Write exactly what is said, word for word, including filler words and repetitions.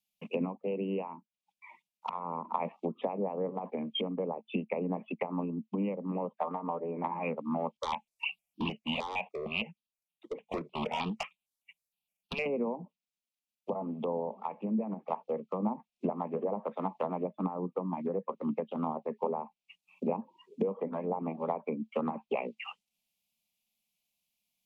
que no quería a, a escuchar y a ver la atención de la chica. Y una chica muy, muy hermosa, una morena hermosa, y es cultural. Pero cuando atiende a nuestras personas, la mayoría de las personas que van allá son adultos mayores, porque muchachos no hace cola, ¿ya? Veo que no es la mejor atención hacia ellos.